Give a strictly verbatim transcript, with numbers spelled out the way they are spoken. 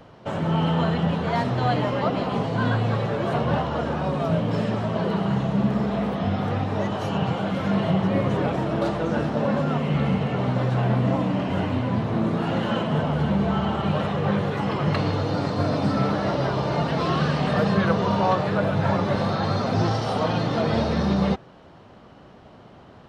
ver que te dan toda la comida.